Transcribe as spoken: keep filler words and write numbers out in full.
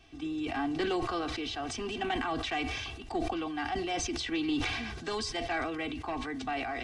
The uh, the local officials, hindi naman outright ikukulong na unless it's really those that are already covered by our